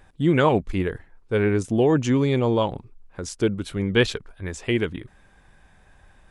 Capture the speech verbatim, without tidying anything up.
You know, Peter, that it is Lord Julian alone has stood between Bishop and his hate of you.